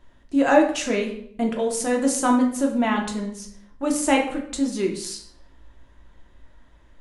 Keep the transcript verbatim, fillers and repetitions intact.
The oak tree and also the summits of mountains were sacred to Zeus.